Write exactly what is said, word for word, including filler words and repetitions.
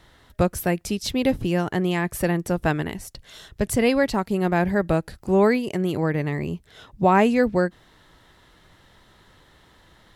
Books like Teach Me to Feel and The Accidental Feminist. But today we're talking about her book, Glory in the Ordinary, Why Your Work